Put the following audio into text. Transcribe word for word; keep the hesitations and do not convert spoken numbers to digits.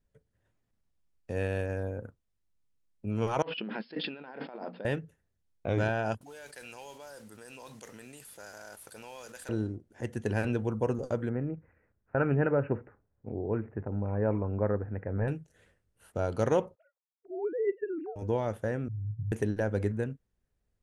آه ما اعرفش، ما حسيتش ان انا عارف العب، فاهم؟ ايوه. فاخويا كان هو بقى بما انه اكبر مني ف... فكان هو دخل حته الهاند بول برضه قبل مني. فانا من هنا بقى شفته وقلت طب ما يلا نجرب احنا كمان. فجربت. ولقيت الموضوع، فاهم، حبيت اللعبه جدا.